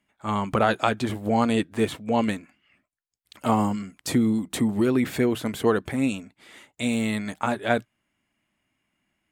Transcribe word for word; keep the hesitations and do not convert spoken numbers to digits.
Um, but I, I just wanted this woman um, to to really feel some sort of pain. And I, I